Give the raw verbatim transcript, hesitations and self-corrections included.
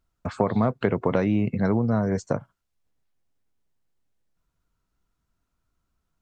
forma, pero por ahí en alguna debe estar.